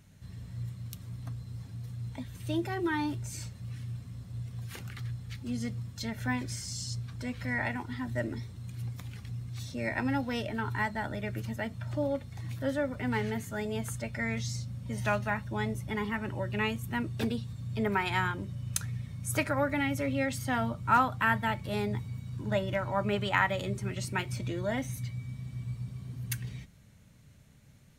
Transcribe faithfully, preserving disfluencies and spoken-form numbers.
I think I might use a different sticker. I don't have them here. I'm gonna wait and I'll add that later because I pulled, those are in my miscellaneous stickers, his dog bath ones, and I haven't organized them into, into my um, sticker organizer here, so I'll add that in later, or maybe add it into just my to-do list.